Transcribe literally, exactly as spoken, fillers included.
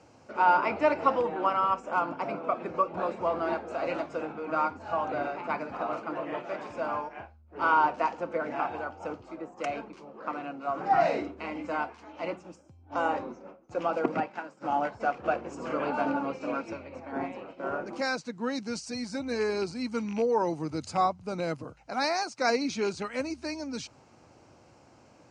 Uh, I did a couple of one-offs. Um, I think the most well-known episode, I did an episode of Boondocks called uh, Attack of the Killer Kung Fu Wolfish, so uh, that's a very popular episode to this day. People comment on it all the time. And uh, I did some uh, some other like kind of smaller stuff, but this has really been the most immersive experience for sure. The cast agreed this season is even more over the top than ever. And I asked Aisha, is there anything in the show